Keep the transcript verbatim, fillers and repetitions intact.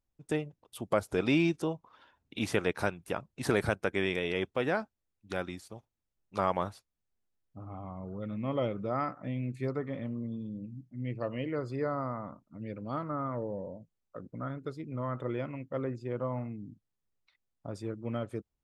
su pastelito y se le canta, y se le canta que diga y ahí para allá, ya listo, nada más. Ah, bueno, no, la verdad, en, fíjate que en mi, en mi familia hacía a mi hermana o alguna gente así, no, en realidad nunca le hicieron así alguna fiesta